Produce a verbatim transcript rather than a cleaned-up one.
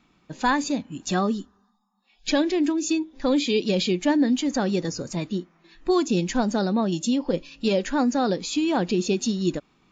发现与交易。城镇中心同时也是专门制造业的所在地，不仅创造了贸易机会，也创造了需要这些技艺的